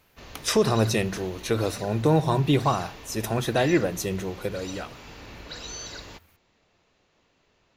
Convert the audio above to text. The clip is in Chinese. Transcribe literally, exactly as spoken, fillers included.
初唐的建筑只可从敦煌壁画及同时代日本建筑窥得一二。